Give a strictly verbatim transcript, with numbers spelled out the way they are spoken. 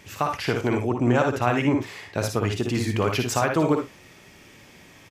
Frachtschiffen im Roten Meer beteiligen. Das berichtet die Süddeutsche Zeitung.